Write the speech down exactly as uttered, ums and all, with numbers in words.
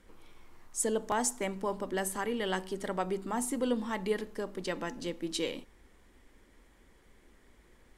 Selepas tempoh empat belas hari, lelaki terbabit masih belum hadir ke pejabat J P J.